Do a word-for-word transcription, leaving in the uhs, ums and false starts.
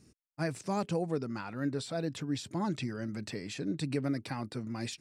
I have thought over the matter and decided to respond to your invitation to give an account of my